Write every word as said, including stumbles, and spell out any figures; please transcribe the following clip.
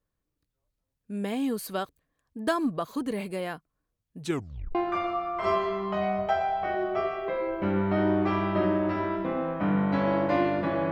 میں اس وقت دم بخود رہ گیا جب